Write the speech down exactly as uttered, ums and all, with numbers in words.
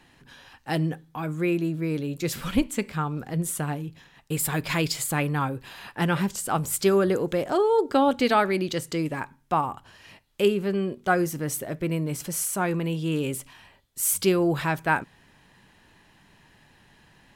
And I really, really just wanted to come and say, it's okay to say no. And I have to, I'm still a little bit, oh God, did I really just do that? But even those of us that have been in this for so many years still have that